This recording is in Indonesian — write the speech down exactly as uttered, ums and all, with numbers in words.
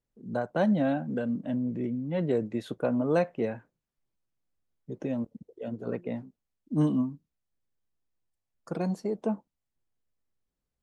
datanya dan endingnya jadi suka nge-lag ya. Itu yang yang jelek ya. Mm-mm. Keren sih itu.